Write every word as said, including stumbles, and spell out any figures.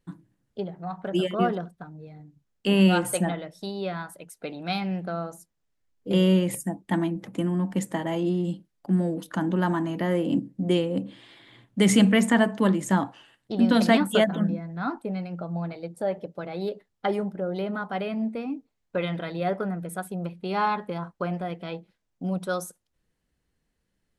Y los nuevos diario. protocolos también, nuevas Esa- tecnologías, experimentos. Exactamente, tiene uno que estar ahí como buscando la manera de, de, de siempre estar actualizado. Y lo Entonces, hay ingenioso días donde... también, ¿no? Tienen en común el hecho de que por ahí hay un problema aparente, pero en realidad cuando empezás a investigar te das cuenta de que hay muchos